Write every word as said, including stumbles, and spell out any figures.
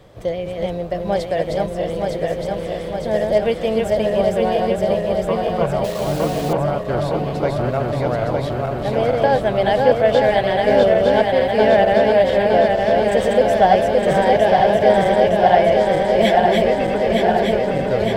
I mean, but much better than yesterday, much better than yesterday. Everything is everything is everything is everything is I mean, it does. I mean, I feel pressure and I feel I feel fear, I feel pressure. It just looks like, it just looks like, it just looks like.